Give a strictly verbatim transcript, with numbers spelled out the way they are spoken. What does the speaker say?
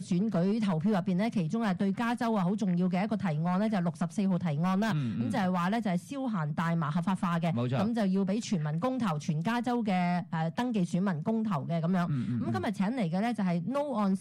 選舉投票入邊咧，其中係對加州啊好重要嘅一個提案咧，就係六十四號提案啦。咁、嗯、就係話咧，就係消閒大麻合法化嘅，冇錯。咁就要俾全民公投，全加州嘅誒登記選民公投嘅咁樣。咁、嗯嗯、今日請嚟嘅咧就係 No on